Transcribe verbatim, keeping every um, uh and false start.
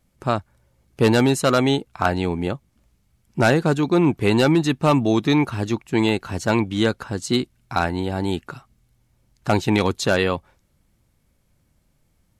파 베냐민 사람이 아니오며 나의 가족은 베냐민 지파 모든 가족 중에 가장 미약하지 아니하니이까 당신이 어찌하여